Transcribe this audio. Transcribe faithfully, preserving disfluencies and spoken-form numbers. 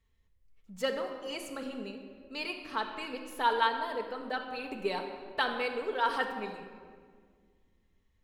ਜਦੋਂ ਇਸ ਮਹੀਨੇ ਮੇਰੇ ਖਾਤੇ ਵਿੱਚ ਸਾਲਾਨਾ ਰਕਮ ਦਾ ਪੇਡ ਗਿਆ ਤਾਂ ਮੈਨੂੰ ਰਾਹਤ ਮਿਲੀ।